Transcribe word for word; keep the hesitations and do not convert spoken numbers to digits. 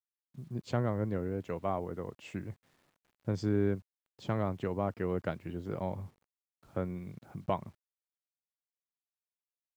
香港跟纽约的酒吧我都有去，但是香港酒吧给我的感觉就是哦，很很棒。